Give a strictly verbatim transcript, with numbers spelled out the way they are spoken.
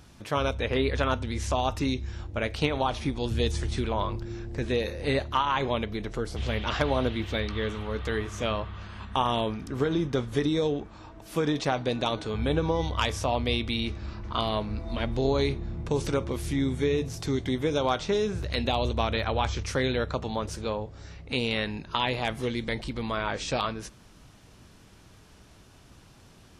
I try not to hate, I try not to be salty, but I can't watch people's vids for too long, because it, it, I want to be the person playing. I want to be playing Gears of War three. So um, really the video footage have been down to a minimum. I saw maybe um, my boy posted up a few vids, two or three vids. I watched his, and that was about it. I watched a trailer a couple months ago, and I have really been keeping my eyes shut on this